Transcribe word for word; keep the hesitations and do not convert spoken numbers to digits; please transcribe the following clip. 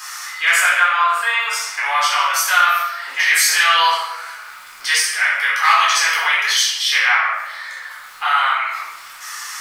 Yes, I've done all the things and watched all this stuff, and it's still just, I'm going to probably just have to wait this shit out. Um,